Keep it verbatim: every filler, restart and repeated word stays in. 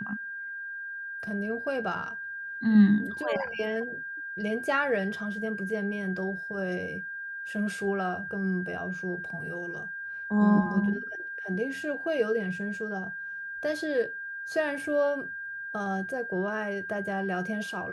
吗？肯定会吧，嗯，嗯就会啊。连连家人长时间不见面都会生疏了，更不要说朋友了。嗯，我觉得哦，肯肯定是会有点生疏的，但是虽然说，呃，在国外大家聊天少了。